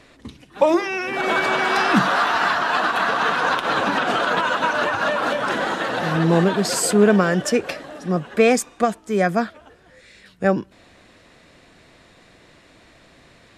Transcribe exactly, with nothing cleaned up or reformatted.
뻥! Mum, it was so romantic. It was my best birthday ever. Well,